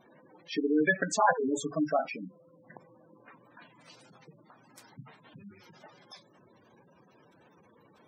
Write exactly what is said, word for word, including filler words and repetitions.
Should have been a different title, muscle contraction.